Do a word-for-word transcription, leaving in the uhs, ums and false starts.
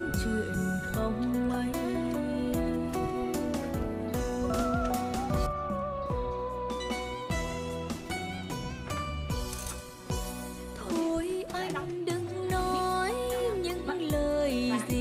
chuyện không mấy. Thôi anh đừng nói những lời gì